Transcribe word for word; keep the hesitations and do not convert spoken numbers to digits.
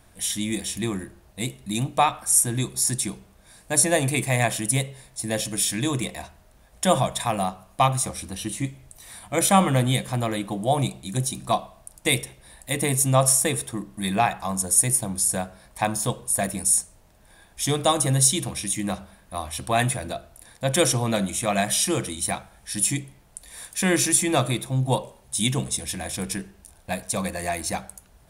十一月十六日，哎，零八四六四九。那现在你可以看一下时间，现在是不是十六点呀？正好差了八个小时的时区。而上面呢，你也看到了一个 warning， 一个警告 ，date it is not safe to rely on the system's time zone settings。使用当前的系统时区呢，啊是不安全的。那这时候呢，你需要来设置一下时区。设置时区呢，可以通过几种形式来设置，来教给大家一下。